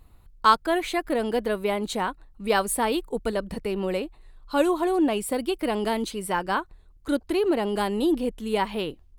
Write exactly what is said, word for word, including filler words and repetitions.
आकर्षक रंगद्रव्यांच्या व्यावसायिक उपलब्धतेमुळे हळूहळू नैसर्गिक रंगांची जागा कृत्रिम रंगांनी घेतली आहे.